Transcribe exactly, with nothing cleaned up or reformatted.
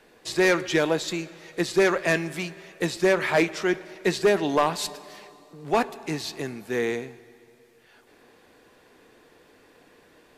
Is there jealousy? Is there envy? Is there hatred? Is there lust? What is in there?